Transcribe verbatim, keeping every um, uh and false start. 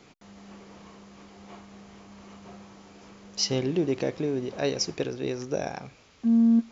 все люди как люди а я суперзвезда